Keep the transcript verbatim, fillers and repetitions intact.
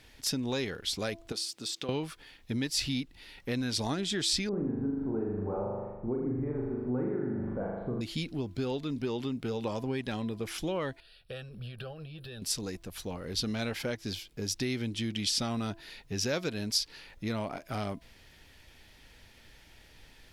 It's in layers. Like the, the stove emits heat, and as long as your ceiling is insulated well, what you get is this layering effect. So the heat will build and build and build all the way down to the floor, and you don't need to insulate the floor. As a matter of fact, as, as Dave and Judy's sauna is evidence, you know, uh,